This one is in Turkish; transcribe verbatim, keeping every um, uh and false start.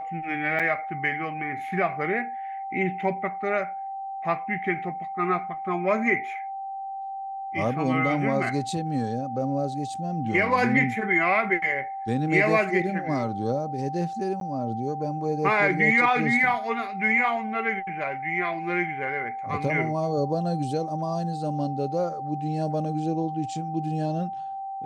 neler yaptığı belli olmayan silahları e, topraklara, farklı ülkenin topraklarına atmaktan vazgeç. Abi İnsanları ondan öldürme. vazgeçemiyor ya. Ben vazgeçmem diyor. Niye Benim vazgeçemiyor abi? benim Niye hedeflerim vazgeçemiyor? var diyor abi. Hedeflerim var diyor. Ben bu Ha, hedefleri dünya gerçekleştireceğim. dünya ona, dünya onlara güzel. Dünya onlara güzel, evet, E tamam anlıyorum. abi bana güzel ama aynı zamanda da bu dünya bana güzel olduğu için bu dünyanın